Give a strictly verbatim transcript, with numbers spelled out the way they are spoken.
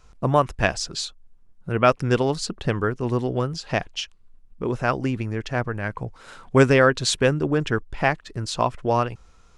A month passes, and about the middle of September the little ones hatch, but without leaving their tabernacle, where they are to spend the winter packed in soft wadding.